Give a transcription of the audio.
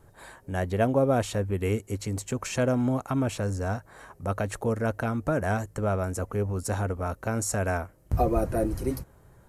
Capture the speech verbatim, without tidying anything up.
nagira ngu abashabire ekintu ky'okusharamu amashaza bakakikorera Kampala tebabanza kwebuuza aha rwa kansara.